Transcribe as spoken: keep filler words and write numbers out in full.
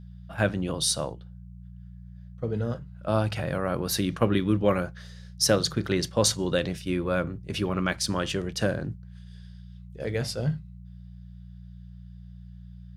having yours sold? Probably not. Oh, okay, all right. Well, so you probably would want to sell as quickly as possible then if you um, if you want to maximize your return. Yeah, I guess so.